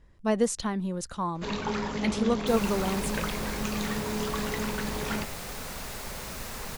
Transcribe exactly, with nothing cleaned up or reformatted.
By this time he was calm, and he looked over the landscape.